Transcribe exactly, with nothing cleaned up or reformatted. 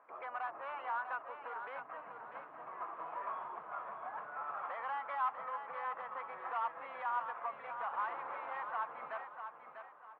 camera से यहाँ का खूबसूरती देख रहे हैं कि आप लोग जैसे कि काफी यहाँ पे पब्लिक आई हुई है, काफी दर्शक